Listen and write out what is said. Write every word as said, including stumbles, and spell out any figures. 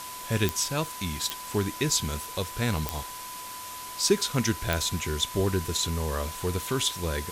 headed southeast for the Isthmus of Panama. six hundred passengers boarded the Sonora for the first leg